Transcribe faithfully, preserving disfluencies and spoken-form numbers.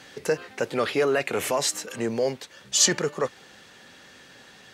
Dat u nog heel lekker vast in uw mond super krok.